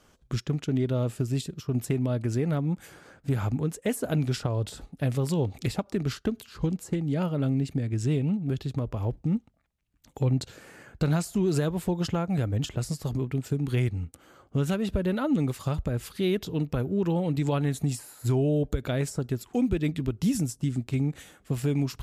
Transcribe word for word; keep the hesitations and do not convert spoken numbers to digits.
bestimmt schon jeder für sich schon zehnmal gesehen haben. Wir haben uns S angeschaut. Einfach so. Ich habe den bestimmt schon zehn Jahre lang nicht mehr gesehen, möchte ich mal behaupten. Und dann hast du selber vorgeschlagen, ja Mensch, lass uns doch über den Film reden. Und das habe ich bei den anderen gefragt, bei Fred und bei Udo, und die waren jetzt nicht so begeistert, jetzt unbedingt über diesen Stephen King-Verfilmung